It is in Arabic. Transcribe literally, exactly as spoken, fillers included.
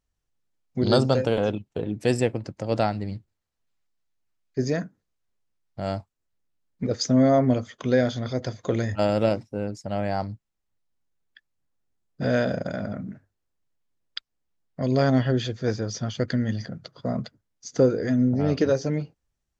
بالنسبة انت والإنتاج. الف- الفيزياء كنت بتاخدها عند مين؟ فيزياء. اه. ده في ثانوية عامة ولا في الكلية؟ عشان أخدتها في الكلية. آه لا، في ثانوية عامة. آه والله أنا ما بحبش الفيزياء، بس أنا مش فاكر مين اللي كانت بتاخدها عنده. استاذ يعني اديني آه. كده أسامي.